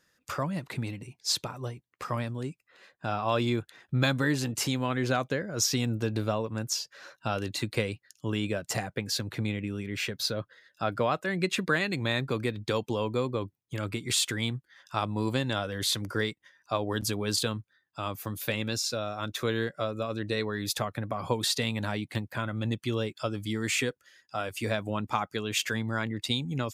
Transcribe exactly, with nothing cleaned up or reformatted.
Pro-Am community, Spotlight Pro-Am League. Uh, all you members and team owners out there, uh, seeing the developments, uh, the two K League uh, tapping some community leadership. So uh, go out there and get your branding, man. Go get a dope logo. Go, you know, get your stream uh, moving. Uh, there's some great uh, words of wisdom uh, from Famous uh, on Twitter uh, the other day, where he was talking about hosting and how you can kind of manipulate other viewership. Uh, if you have one popular streamer on your team, you know,